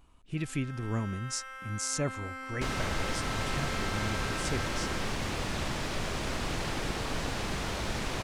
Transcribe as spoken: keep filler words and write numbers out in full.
He defeated the Romans in several great battles and captured many of their cities.